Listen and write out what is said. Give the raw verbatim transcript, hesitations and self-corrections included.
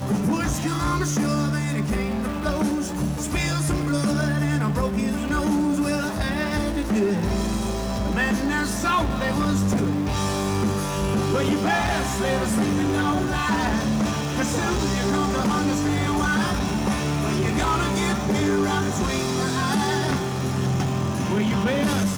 When push come to shove and it came to blows, spilled some blood and I broke his nose. Well, I had to do it. Man, that's all there was to it. But you best let us sleep and don't lie, 'cause soon you come to understand why. When you're gonna get me right between my eyes. Well, you best